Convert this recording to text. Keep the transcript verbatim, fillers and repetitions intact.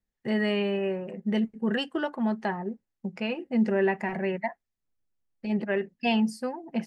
de, de- del currículo como tal, ¿ok? Dentro de la carrera, dentro del pensum